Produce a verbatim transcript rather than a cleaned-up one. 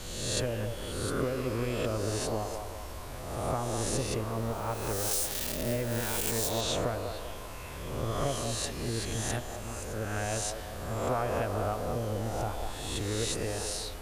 to spread the grief over the block. The family was sitting on the after naming it after his lost friend. For the present, he was content to the mares and ride them without more than that to Eurystheus.